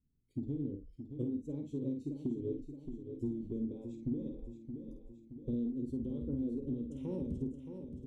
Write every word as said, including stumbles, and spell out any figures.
container, and it's actually executed the bin bash command. And, and so Docker has an attached